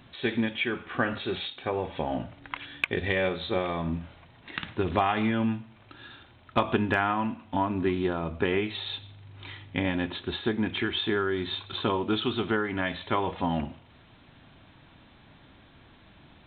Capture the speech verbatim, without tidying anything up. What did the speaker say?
Signature Princess telephone. It has um, the volume up and down on the uh, base, and it's the Signature series. So this was a very nice telephone.